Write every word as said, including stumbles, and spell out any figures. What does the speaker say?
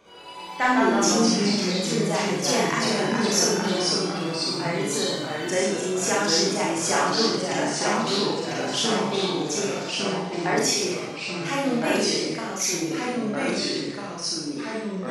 当你亲近正在眷爱的儿子，儿子则已经消失在小路的小路的生命界，而且他用背景告诉你，他用背景告诉你。